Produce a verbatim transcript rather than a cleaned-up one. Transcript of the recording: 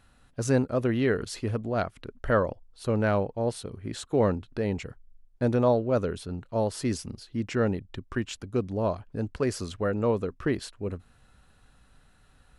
As in other years he had laughed at peril, so now also he scorned danger. And in all weathers and all seasons he journeyed to preach the good law in places where no other priest would have